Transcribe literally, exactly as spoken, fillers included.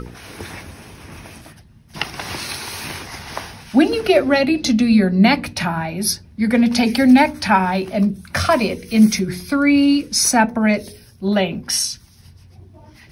When you get ready to do your neckties, you're going to take your necktie and cut it into three separate lengths.